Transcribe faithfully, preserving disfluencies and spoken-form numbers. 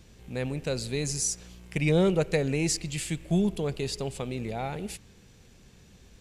né? Muitas vezes criando até leis que dificultam a questão familiar, enfim.